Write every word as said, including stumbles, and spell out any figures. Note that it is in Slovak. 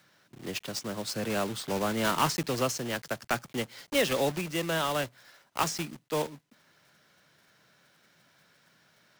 nešťastného seriálu Slovania. Asi to zase nejak tak taktne, nie že obídeme, ale asi to